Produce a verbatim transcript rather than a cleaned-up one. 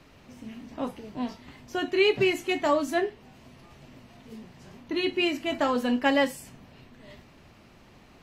okay, so three piece के thousand, three piece के thousand colours